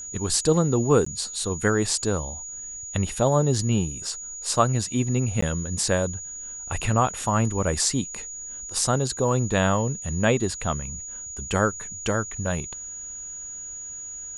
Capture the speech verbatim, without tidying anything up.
It was still in the woods, so very still, and he fell on his knees, sung his evening hymn, and said, "I cannot find what I seek. The sun is going down, and night is coming, the dark, dark night."